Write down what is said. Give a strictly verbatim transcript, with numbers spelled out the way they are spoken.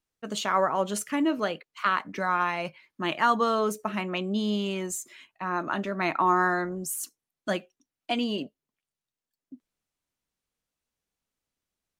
for the shower, I'll just kind of like pat dry my elbows, behind my knees, um, under my arms, like any